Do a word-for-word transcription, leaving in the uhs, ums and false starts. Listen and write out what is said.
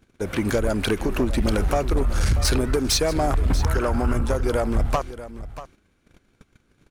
prin care am trecut ultimele patru, să ne dăm seama că la un moment dat eram la patru.